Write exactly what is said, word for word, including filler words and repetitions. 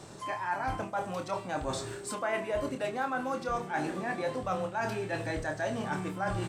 ke arah tempat mojoknya, bos, supaya dia tuh tidak nyaman mojok. Akhirnya dia tuh bangun lagi dan kayak Caca ini aktif lagi.